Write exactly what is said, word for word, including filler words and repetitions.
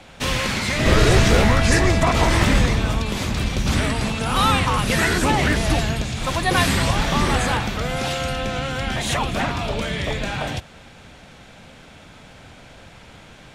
そこじゃない。勝負だ。